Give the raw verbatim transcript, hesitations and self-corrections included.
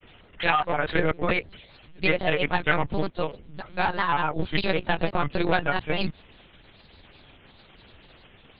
Ora credo poi di essere che manchiamo appunto dalla ufficialità per quanto riguarda la Frame.